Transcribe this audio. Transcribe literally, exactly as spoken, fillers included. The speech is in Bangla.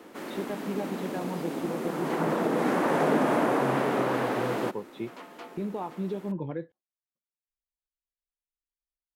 সেটা ঠিক আছে, সেটা আমার ব্যক্তিগত জীবন হিসাবে সেটা আমি আমার নিজের জীবনে অতিবাহিত করছি। কিন্তু আপনি যখন ঘরের